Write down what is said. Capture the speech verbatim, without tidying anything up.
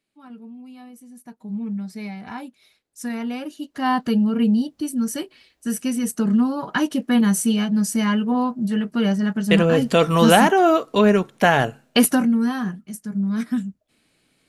como algo muy a veces hasta común, no sé, ay, soy alérgica, tengo rinitis, no sé. Entonces que si estornudo, ay, qué pena, sí, ah, no sé, algo, yo le podría decir a la persona, ¿Pero ay, no estornudar sé, o, o eructar? estornudar, estornudar.